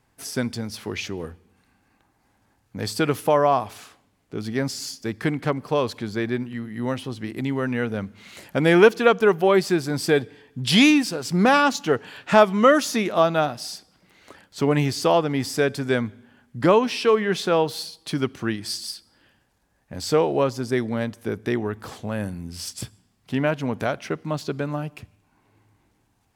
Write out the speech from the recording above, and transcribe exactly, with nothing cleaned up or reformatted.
sentence for sure. And they stood afar off. Those against, they couldn't come close because they didn't. You, you weren't supposed to be anywhere near them. And they lifted up their voices and said, Jesus, Master, have mercy on us. So when he saw them, he said to them, go show yourselves to the priests. And so it was as they went that they were cleansed. Can you imagine what that trip must have been like?